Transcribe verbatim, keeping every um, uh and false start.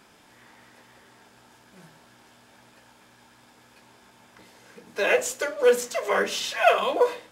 That's the rest of our show.